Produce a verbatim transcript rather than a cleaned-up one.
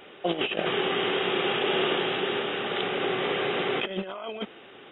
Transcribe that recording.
Okay. Okay, now I want